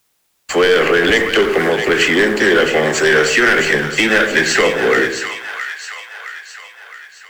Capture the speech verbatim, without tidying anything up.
Fue reelecto como presidente de la Confederación Argentina de Softball.